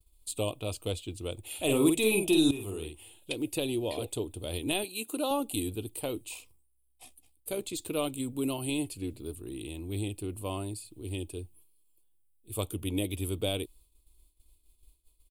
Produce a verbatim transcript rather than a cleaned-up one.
start to ask questions about it. Anyway, we're doing delivery. Let me tell you what I talked about here. Now, you could argue that a coach, coaches could argue we're not here to do delivery, Ian. We're here to advise. We're here to, if I could be negative about it,